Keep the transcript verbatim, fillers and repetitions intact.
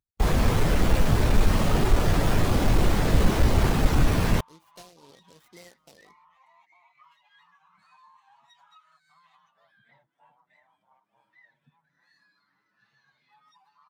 Installing her smartphone.